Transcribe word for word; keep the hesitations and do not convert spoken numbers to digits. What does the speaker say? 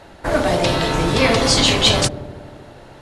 By the end of the year, this is your chance.